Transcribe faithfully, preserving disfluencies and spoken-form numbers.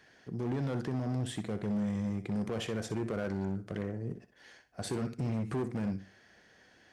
volviendo al tema música que me, que me pueda llegar a servir para, el, para el, hacer un, un improvement.